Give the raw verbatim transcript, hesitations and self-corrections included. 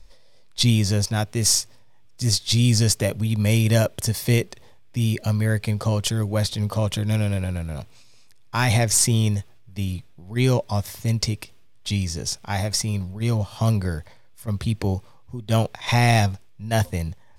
Jesus, not this this Jesus that we made up to fit the American culture, Western culture. No, no, no, no, no, no. I have seen the real authentic Jesus. I have seen real hunger from people who don't have nothing